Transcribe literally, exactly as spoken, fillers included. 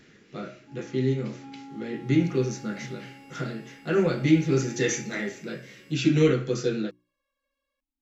but the feeling of very, being close is nice. Like I, I don't know what being close is just nice. Like you should know the person. Like